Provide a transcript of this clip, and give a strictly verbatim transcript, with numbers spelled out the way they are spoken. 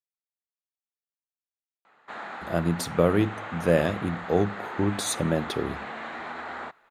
And is buried there in Oakwood Cemetery.